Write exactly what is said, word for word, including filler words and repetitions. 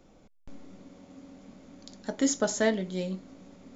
а ты спасай людей